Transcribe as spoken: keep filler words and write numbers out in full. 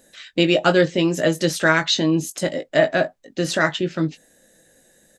maybe other things as distractions to uh, uh, distract you from